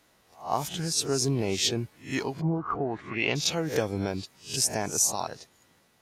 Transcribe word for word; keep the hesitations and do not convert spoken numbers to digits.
After his resignation, he openly called for the entire government to stand aside.